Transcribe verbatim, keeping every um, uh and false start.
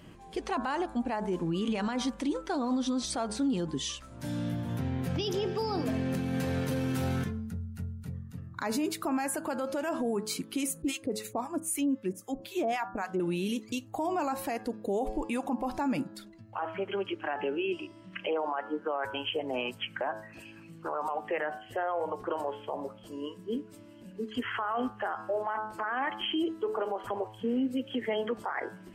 que trabalha com Prader-Willi há mais de trinta anos nos Estados Unidos. Big Bula! A gente começa com a doutora Ruth, que explica de forma simples o que é a Prader-Willi e como ela afeta o corpo e o comportamento. A síndrome de Prader-Willi é uma desordem genética, então é uma alteração no cromossomo quinze, em que falta uma parte do cromossomo quinze que vem do pai.